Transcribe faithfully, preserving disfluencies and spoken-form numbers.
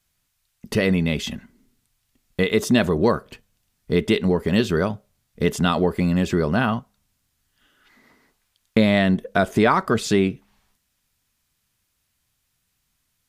to any nation. It's never worked. It didn't work in Israel. It's not working in Israel now. And a theocracy